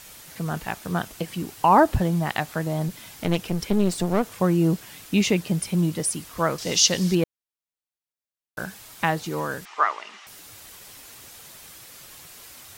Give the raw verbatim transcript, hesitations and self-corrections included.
after month after month. If you are putting that effort in and it continues to work for you, you should continue to see growth. It shouldn't be as you're growing.